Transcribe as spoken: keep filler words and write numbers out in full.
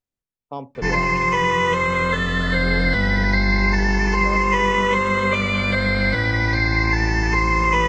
Kamptır yani.